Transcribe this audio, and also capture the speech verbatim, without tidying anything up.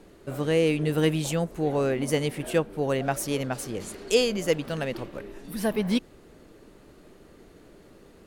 Vrai, une vraie vision pour les années futures pour les Marseillais et les Marseillaises et les habitants de la métropole. Vous avez dit